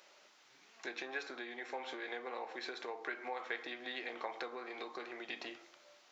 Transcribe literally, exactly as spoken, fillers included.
The changes to the uniforms will enable our officers to operate more effectively and comfortable in local humidity.